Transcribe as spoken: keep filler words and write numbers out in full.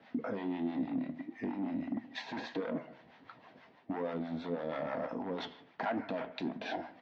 a, a sister was uh, was contacted